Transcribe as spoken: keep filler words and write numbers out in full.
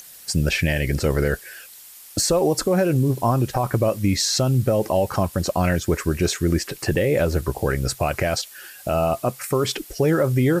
and the shenanigans over there. So let's go ahead and move on to talk about the Sun Belt All-Conference honors, which were just released today as of recording this podcast. Uh, up first, Player of the Year